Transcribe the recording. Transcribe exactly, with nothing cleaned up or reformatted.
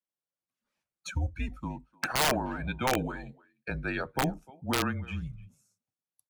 Two people cower in a doorway and they are both wearing jeans.